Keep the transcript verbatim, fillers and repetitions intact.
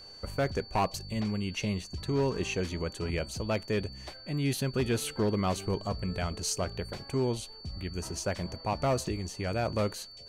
effect. It pops in when you change the tool. It shows you what tool you have selected, and you simply just scroll the mouse wheel up and down to select different tools. We'll give this a second to pop out so you can see how that looks.